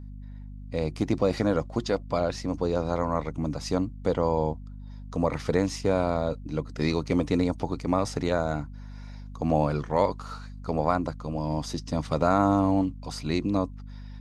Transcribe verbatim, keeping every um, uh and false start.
eh, qué tipo de género escuchas para ver si me podías dar una recomendación, pero como referencia, lo que te digo que me tiene ya un poco quemado sería como el rock, como bandas como System of a Down o Slipknot.